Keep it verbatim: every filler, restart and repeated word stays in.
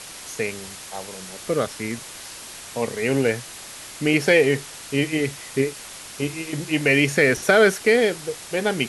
se encabronó, pero así horrible. Me dice, y, y, y, y, y- y me dice, ¿sabes qué? Ven a mi